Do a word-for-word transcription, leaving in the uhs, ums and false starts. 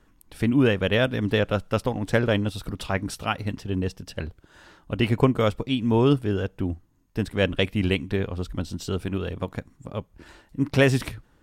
finde ud af, hvad det er. Jamen der, der, der står nogle tal derinde, og så skal du trække en streg hen til det næste tal. Og det kan kun gøres på en måde, ved at du, den skal være den rigtige længde, og så skal man sådan sidde og finde ud af, hvor kan, og en klassisk